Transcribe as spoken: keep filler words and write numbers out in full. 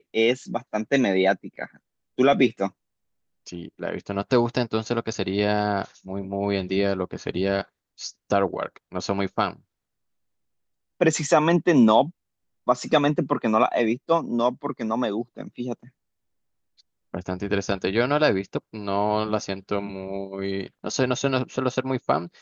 es bastante mediática. ¿Tú la has visto? Sí, la he visto. ¿No te gusta entonces lo que sería muy, muy en día, lo que sería Star Wars? No soy muy fan. Precisamente no, básicamente porque no la he visto, no porque no me gusten, fíjate. Bastante interesante. Yo no la he visto, no la siento muy, no sé, no sé, no suelo ser muy fan,